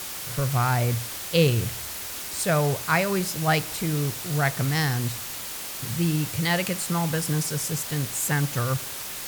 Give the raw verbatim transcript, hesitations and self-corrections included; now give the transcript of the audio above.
provide aid. So I always like to recommend the Connecticut Small Business Assistance Center